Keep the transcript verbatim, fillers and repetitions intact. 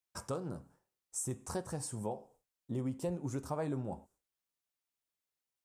cartonne, c'est très très souvent les week-ends où je travaille le moins.